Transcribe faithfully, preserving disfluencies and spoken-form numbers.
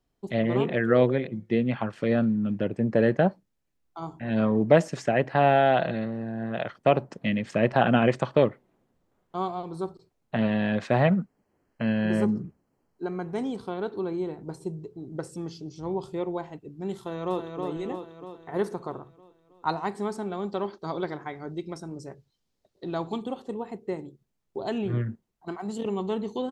يعني مخدرات. الراجل اداني حرفيا نضارتين تلاتة. اه. آه، وبس في ساعتها آه، اخترت، يعني في ساعتها انا عرفت اختار. اه اه بالظبط. آه، فاهم. آه، بالظبط. لما اداني خيارات قليله، بس اد... بس مش مش هو خيار واحد، اداني خيارات قليله، عرفت اقرر. على عكس مثلا لو انت رحت، هقول لك على حاجه، هديك مثلا مثال. لو كنت رحت لواحد تاني وقال لي مم. انا ما عنديش غير النضاره دي، خدها،